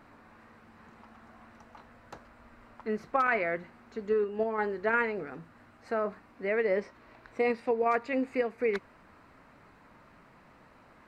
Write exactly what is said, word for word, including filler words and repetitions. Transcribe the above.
inspired to do more in the dining room. So there it is. Thanks for watching. Feel free to